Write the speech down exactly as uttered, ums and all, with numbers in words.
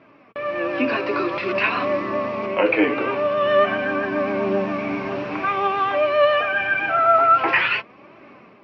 You got to go too, Tom. I can't go.